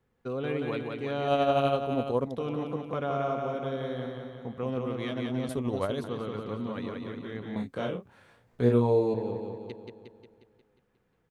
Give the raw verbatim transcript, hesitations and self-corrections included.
Dólar igual queda como corto a lo mejor para poder eh, comprar una propiedad en alguno de esos lugares, o sobre todo en Nueva York, yo creo que es muy caro. Pero